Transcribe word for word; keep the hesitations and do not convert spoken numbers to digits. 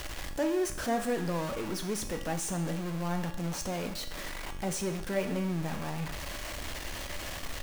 Though he was clever at law, it was whispered by some that he would wind up on the stage, as he had a great leaning that way.